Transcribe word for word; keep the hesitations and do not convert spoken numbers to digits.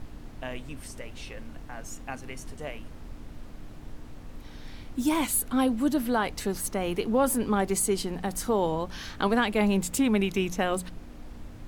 uh, youth station as as it is today. Yes, I would have liked to have stayed. It wasn't my decision at all. And without going into too many details,